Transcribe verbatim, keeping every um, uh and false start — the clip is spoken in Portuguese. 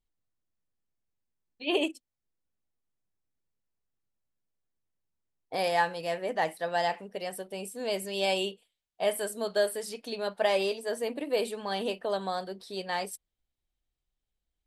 Gente, é, amiga, é verdade. Trabalhar com criança tem isso mesmo. E aí, essas mudanças de clima para eles, eu sempre vejo mãe reclamando que na